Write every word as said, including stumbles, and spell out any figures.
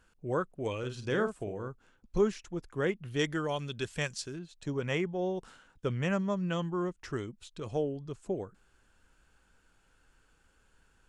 Work was, therefore, pushed with great vigor on the defenses to enable the minimum number of troops to hold the fort.